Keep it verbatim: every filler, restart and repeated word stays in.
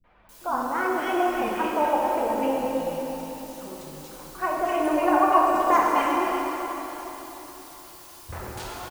ก่อนหน้านี้ไม่เห็นทำตัวปกติดีใครจะไปรู้ล่ะว่าเขาคิดแบบนั้น